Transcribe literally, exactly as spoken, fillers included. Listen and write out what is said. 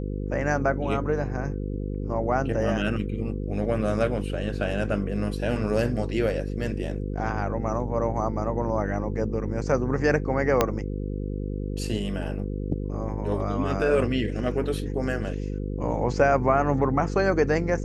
Zaina anda con hambre, ajá. No aguanta ya. Mano, uno cuando anda con sueño, esa vaina también, no sé, uno lo desmotiva y así me entiendes. Ajá, hermano, pero Juan, mano, con lo bacano que es dormir. O sea, ¿tú prefieres comer que dormir? Sí, mano. No, yo no te dormí, yo no me acuerdo sin comer, man. O sea, bueno, por más sueño que tengas,